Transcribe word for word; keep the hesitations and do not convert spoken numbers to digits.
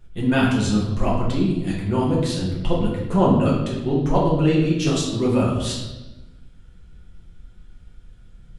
In matters of property, economics, and public conduct, it will probably be just the reverse.